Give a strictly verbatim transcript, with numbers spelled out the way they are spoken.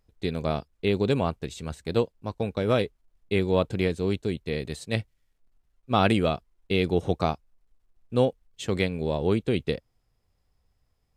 っていうのが英語でもあったりしますけど、まあ、今回は英語はとりあえず置いといてですね、まあ、あるいは英語他の諸言語は置いといて、